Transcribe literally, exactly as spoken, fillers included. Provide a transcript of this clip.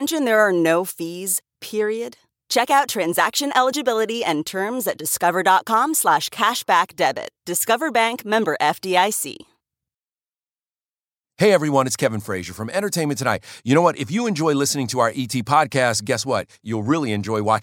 mention there are no fees, period. Check out transaction eligibility and terms at discover.com slash cashback debit. Discover Bank, member F D I C. Hey everyone, it's Kevin Frazier from Entertainment Tonight. You know what? If you enjoy listening to our E T podcast, guess what? You'll really enjoy watching